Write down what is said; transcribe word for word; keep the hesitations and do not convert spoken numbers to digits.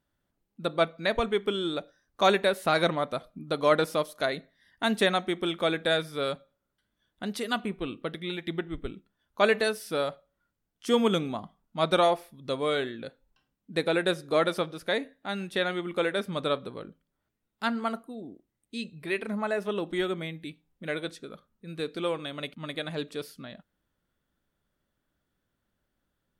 The, but Nepal people call it as Sagarmata, the goddess of sky. And China people call it as... Uh, and China people, particularly Tibet people, call it as uh, Chomolungma, mother of the world. They call it as goddess of the sky. And China people call it as mother of the world. And manaku ee Greater Himalayas valla upayogam enti? మీరు అడగచ్చు కదా, ఇంత ఎత్తులో ఉన్నాయి, మనకి మనకైనా help చేస్తున్నాయా?